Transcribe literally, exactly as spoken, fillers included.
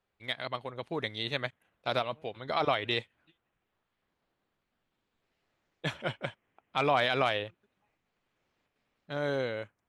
อย่างเงี้ยบางคนก็พูดอย่างนี้ใช่ไหมแต่สำหรับผมมันก็อร่อยดีอร่อยอร่อยเออ